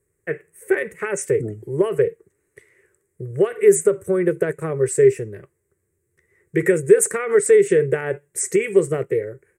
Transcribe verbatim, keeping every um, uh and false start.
And fantastic. Mm. Love it. What is the point of that conversation now? Because this conversation that Steve was not there,